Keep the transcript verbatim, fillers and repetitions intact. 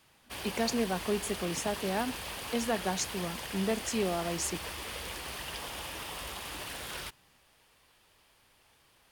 Ikasle bakoitzeko izatea ez da gastua, inbertsioa baizik.